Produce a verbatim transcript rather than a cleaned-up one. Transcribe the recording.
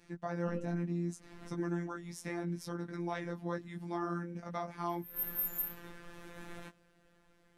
by their identities. So I'm wondering where you stand sort of in light of what you've learned about how